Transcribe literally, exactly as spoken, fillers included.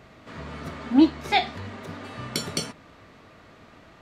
みっつ。